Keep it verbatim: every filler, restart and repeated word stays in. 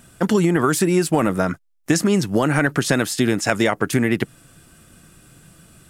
Temple University is one of them. This means one hundred percent of students have the opportunity to